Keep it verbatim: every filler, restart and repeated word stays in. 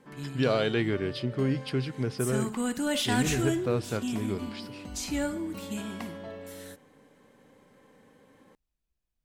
bir aile görüyor. Çünkü o ilk çocuk mesela eminim hep daha sertini görmüştür.